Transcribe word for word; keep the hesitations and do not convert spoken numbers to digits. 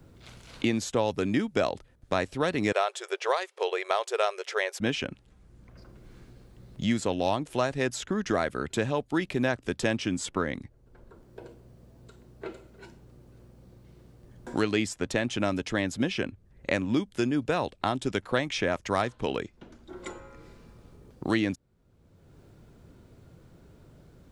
Install the new belt by threading it onto the drive pulley mounted on the transmission. Use a long flathead screwdriver to help reconnect the tension spring. Release the tension on the transmission and loop the new belt onto the crankshaft drive pulley. Reinstall